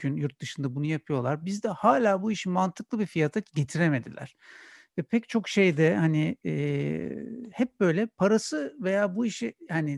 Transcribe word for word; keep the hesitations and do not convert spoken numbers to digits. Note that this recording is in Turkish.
gün yurt dışında bunu yapıyorlar. Bizde hala bu işi mantıklı bir fiyata getiremediler. Ve pek çok şeyde hani e, hep böyle parası veya bu işi hani